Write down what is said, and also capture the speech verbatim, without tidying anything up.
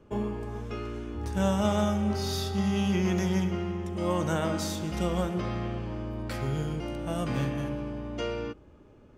당신이 떠나시던 그 밤에